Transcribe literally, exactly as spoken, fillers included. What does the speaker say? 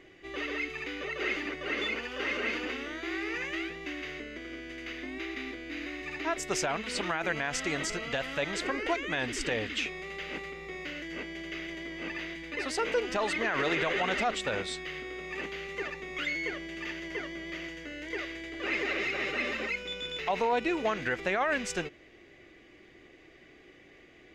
That's the sound of some rather nasty instant death things from Quickman's stage. So something tells me I really don't want to touch those. Although I do wonder if they are instant